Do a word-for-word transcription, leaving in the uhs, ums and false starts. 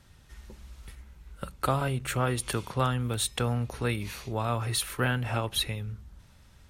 A guy tries to climb a stone cliff while his friend helps him.